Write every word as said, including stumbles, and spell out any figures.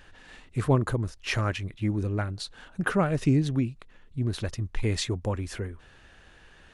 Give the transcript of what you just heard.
If one cometh charging at you with a lance, and crieth he is weak, you must let him pierce your body through.